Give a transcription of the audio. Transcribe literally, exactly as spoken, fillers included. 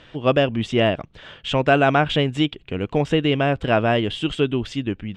Robert Bussière. Chantal Lamarche indique que le Conseil des maires travaille sur ce dossier depuis